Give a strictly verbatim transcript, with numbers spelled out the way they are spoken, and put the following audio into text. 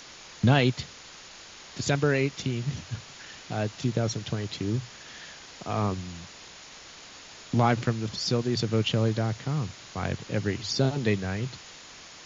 night, December eighteenth, uh, twenty twenty-two, um, live from the facilities of Ocelli dot com, live every Sunday night